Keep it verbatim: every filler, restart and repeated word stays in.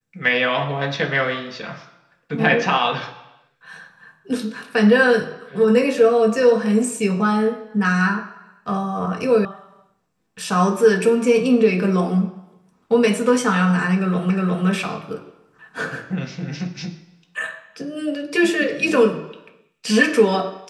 没有，完全没有印象，这太我差了。反正我那个时候就很喜欢拿呃，因为勺子中间印着一个龙，我每次都想要拿那个龙那个龙的勺子，真的就是一种执着，